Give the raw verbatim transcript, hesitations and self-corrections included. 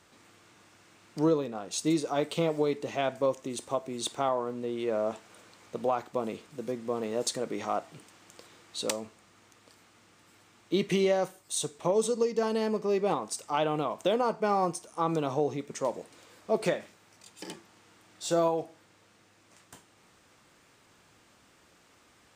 Really nice. These, I can't wait to have both these puppies powering the uh, the black bunny, the big bunny. That's going to be hot. So, E P F supposedly dynamically balanced. I don't know. If they're not balanced, I'm in a whole heap of trouble. Okay. So,